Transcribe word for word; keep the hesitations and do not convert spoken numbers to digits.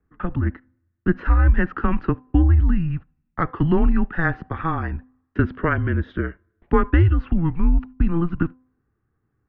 Republic, the time has come to fully leave our colonial past behind, says Prime Minister. Barbados will remove Queen Elizabeth